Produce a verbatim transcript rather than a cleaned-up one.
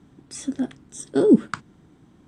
So that's, oh,